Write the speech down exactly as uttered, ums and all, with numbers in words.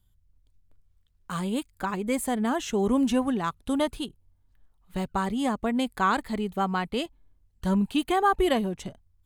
આ એક કાયદેસરના શોરૂમ જેવું લાગતું નથી. વેપારી આપણને કાર ખરીદવા માટે ધમકી કેમ આપી રહ્યો છે?